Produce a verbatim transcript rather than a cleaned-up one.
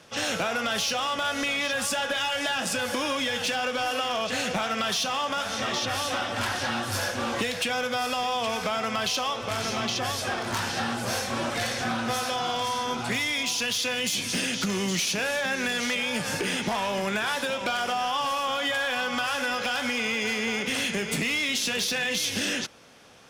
هر مشامم میرسد هر لحظه بوی کربلا، هر مشامم یک کربلا، بر مشام بر مشام کربلا، پیششش گوشه نمی ماند برای من غمی، پیششش